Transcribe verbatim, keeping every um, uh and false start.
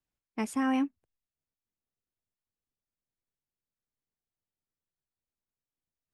Là sao em?